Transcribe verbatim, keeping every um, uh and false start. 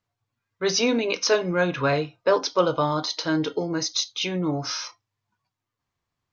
Resuming its own roadway, Belt Boulevard turned almost due north.